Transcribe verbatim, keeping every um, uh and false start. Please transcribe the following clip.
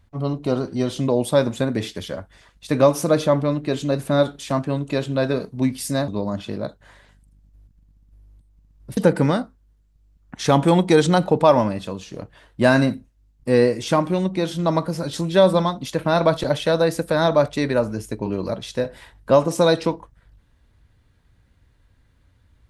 şampiyonluk yarı- yarışında olsaydı bu sene Beşiktaş'a. İşte Galatasaray şampiyonluk yarışındaydı, Fener şampiyonluk yarışındaydı. Bu ikisine de olan şeyler. İki takımı şampiyonluk yarışından koparmamaya çalışıyor. Yani e, şampiyonluk yarışında makas açılacağı zaman işte Fenerbahçe aşağıdaysa Fenerbahçe'ye biraz destek oluyorlar. İşte Galatasaray çok